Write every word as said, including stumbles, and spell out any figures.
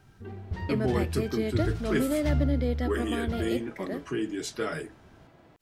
එම පැකේජයට නොමිලේ ලැබෙන ඩේටා ප්‍රමාණය එක් කර